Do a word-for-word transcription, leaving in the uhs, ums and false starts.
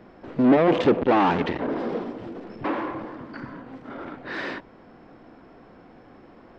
multiplied.